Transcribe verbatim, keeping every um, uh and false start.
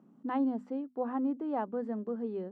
नायनोसै बहानि दैया बोजों बोहैयो।